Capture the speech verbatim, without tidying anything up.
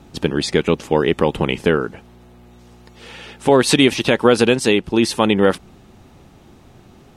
It's been rescheduled for April twenty-third. For City of Chetek residents, a police funding ref-